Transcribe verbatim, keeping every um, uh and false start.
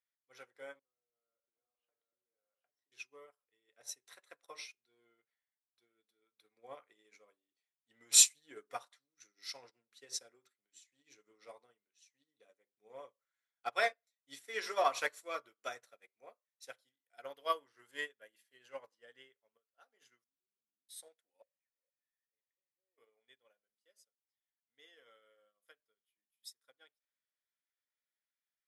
moi j'avais quand même euh, un chat qui est euh, assez joueur et assez très très proche de, de, de, de moi, et genre il, il me suit euh, partout, je change d'une pièce à l'autre, il me suit, je vais au jardin, il me suit, il est avec moi. Après, il fait genre à chaque fois de pas être avec moi, c'est-à-dire qu'à l'endroit où je vais, bah, il fait genre d'y aller en mode ah mais je sans toi, euh, on est dans la même pièce, mais euh, en fait tu, tu sais très bien qu'il